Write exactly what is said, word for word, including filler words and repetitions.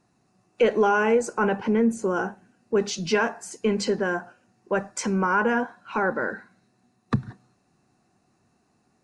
It lies on a peninsula which juts into the Waitemata Harbour.